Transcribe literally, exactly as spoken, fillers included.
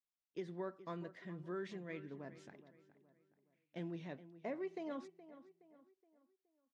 is work on the conversion rate of the website. And we have everything else